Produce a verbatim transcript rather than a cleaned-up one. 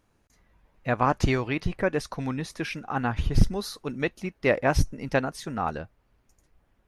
Er war Theoretiker des kommunistischen Anarchismus und Mitglied der Ersten Internationale.